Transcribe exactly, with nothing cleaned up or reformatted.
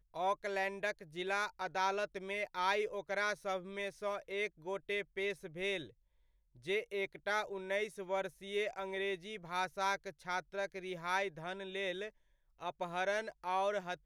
ऑकलैण्डक जिला अदालतमे आइ ओकरासभमेसँ एक गोटे पेश भेल, जे एकटा उन्नैस वर्षीय अंग्रेजी भाषाक छात्रक रिहाइ धन लेल अपहरण आओर हत्या।